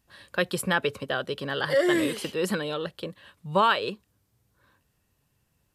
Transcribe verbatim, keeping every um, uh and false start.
kaikki snapit, mitä olet ikinä lähettänyt yksityisenä jollekin. Vai